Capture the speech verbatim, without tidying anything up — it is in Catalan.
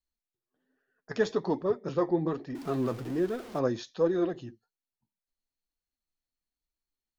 Aquesta copa es va convertir en la primera a la història de l'equip.